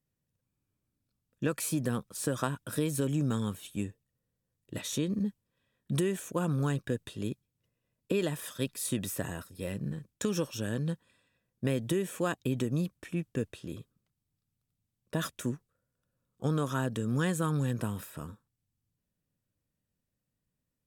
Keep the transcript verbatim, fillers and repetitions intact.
L'Occident sera résolument vieux, la Chine, deux fois moins peuplée, et l'Afrique subsaharienne, toujours jeune, mais deux fois et demi plus peuplée. Partout, on aura de moins en moins d'enfants.